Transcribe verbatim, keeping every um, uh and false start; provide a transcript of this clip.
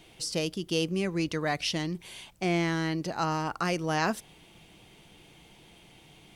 mistake. He gave me a redirection, and uh, I left.